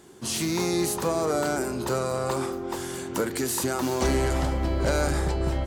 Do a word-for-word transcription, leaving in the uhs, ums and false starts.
Ci spaventa perché siamo io e